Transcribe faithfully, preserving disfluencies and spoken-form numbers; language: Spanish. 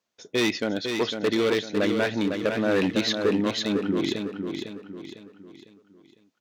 ediciones posteriores la imagen interna del disco no se incluye.